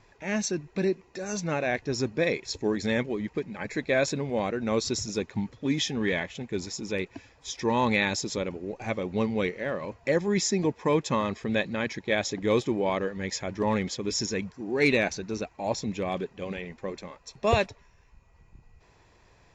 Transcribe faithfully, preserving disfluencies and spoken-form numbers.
acid, but it does not act as a base. For example, you put nitric acid in water. Notice this is a completion reaction because this is a strong acid, so I have a, have a one-way arrow. Every single proton from that nitric acid goes to water and makes hydronium, so this is a great acid. It does an awesome job at donating protons. But